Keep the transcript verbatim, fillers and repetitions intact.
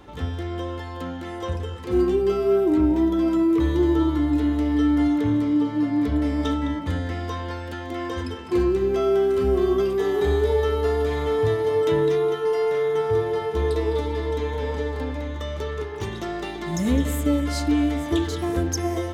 They say she's enchanted